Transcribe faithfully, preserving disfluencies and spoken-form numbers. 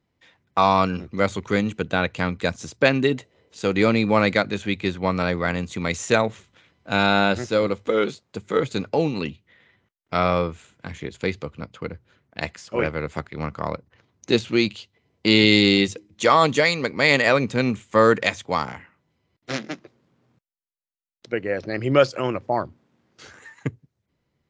on WrestleCringe, but that account got suspended. So the only one I got this week is one that I ran into myself. Uh, mm-hmm. So the first, the first and only of actually it's Facebook, not Twitter, X, whatever oh, yeah. the fuck you want to call it. This week is John Jane McMahon Ellington Ferd Esquire. Big ass name. He must own a farm.